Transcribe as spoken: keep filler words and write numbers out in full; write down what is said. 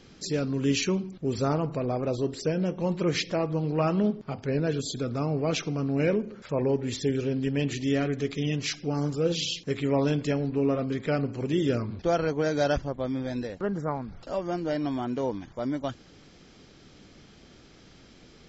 no lixo, usaram palavras obscenas contra o Estado angolano. Apenas o cidadão Vasco Manuel falou dos seus rendimentos diários de quinhentos kwanzas, equivalente a um dólar americano por dia. Estou a recolher garrafa para me vender. Vendes aonde? Eu vendo aí no Mandome, para mim.